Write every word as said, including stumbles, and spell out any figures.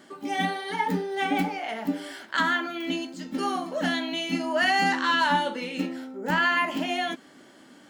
I don't need to go anywhere, I'll be right here.